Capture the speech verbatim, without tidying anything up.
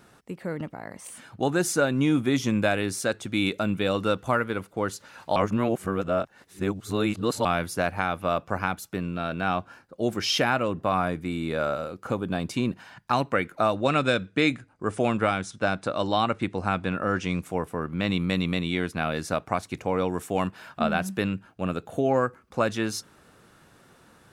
the coronavirus. Well, this uh, new vision that is set to be unveiled, uh, part of it, of course, are for the those lives that have uh, perhaps been uh, now overshadowed by the uh, covid nineteen outbreak. Uh, one of the big reform drives that a lot of people have been urging for, for many, many, many years now is uh, prosecutorial reform. Uh, mm-hmm. That's been one of the core pledges